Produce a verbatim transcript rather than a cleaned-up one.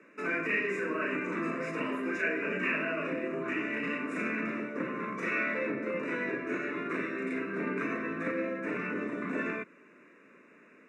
Надейся, Лайду, что в случайном не убийца.